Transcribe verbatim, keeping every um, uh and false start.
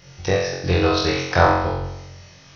Desde los del campo.